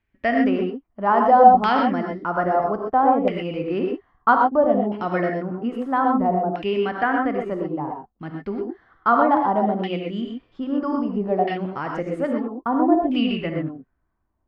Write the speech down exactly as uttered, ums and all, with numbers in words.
ತಂದೆ ರಾಜಾ ಭಾರ್ಮಲ್ ಅವರ ಒತ್ತಾಯದ ಮೇರೆಗೆ ಅಕ್ಬರನು ಅವಳನ್ನು ಇಸ್ಲಾಂ ಧರ್ಮಕ್ಕೆ ಮತಾಂತರಿಸಲಿಲ್ಲ ಮತ್ತು ಅವಳ ಅರಮನೆಯಲ್ಲಿ ಹಿಂದೂ ವಿಧಿಗಳನ್ನು ಆಚರಿಸಲು ಅನುಮತಿ ನೀಡಿದನು.